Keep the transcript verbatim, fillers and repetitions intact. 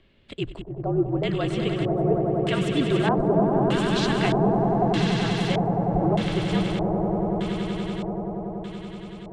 Et dans le modèle loisir et quinze mille dollars chaque année.